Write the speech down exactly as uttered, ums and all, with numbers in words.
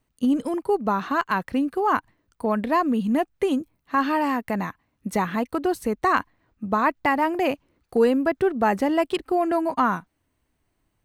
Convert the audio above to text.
ᱤᱧ ᱩᱱᱠᱩ ᱵᱟᱦᱟ ᱟᱹᱠᱷᱨᱤᱧ ᱠᱚᱣᱟᱜ ᱠᱚᱰᱨᱟ ᱢᱤᱱᱦᱟᱹᱛ ᱛᱮᱧ ᱦᱟᱦᱟᱲᱟ ᱟᱠᱟᱱᱟ ᱡᱟᱦᱟᱸᱭ ᱠᱚᱫᱚ ᱥᱮᱛᱟᱜ ᱵᱟᱨ ᱴᱟᱲᱟᱝ ᱨᱮ ᱠᱳᱭᱟᱢᱵᱮᱫᱩ ᱵᱟᱡᱟᱨ ᱞᱟᱹᱜᱤᱫ ᱠᱚ ᱳᱰᱳᱠᱚᱜᱼᱟ ᱾